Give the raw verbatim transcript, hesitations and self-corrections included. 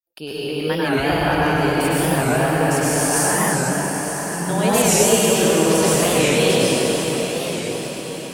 que emanen de no es